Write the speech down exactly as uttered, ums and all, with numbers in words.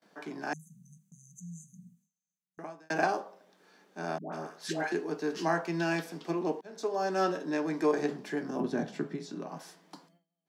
knife. Draw that out. Uh, scratch it with the marking knife and put a little pencil line on it, and then we can go ahead and trim those extra pieces off.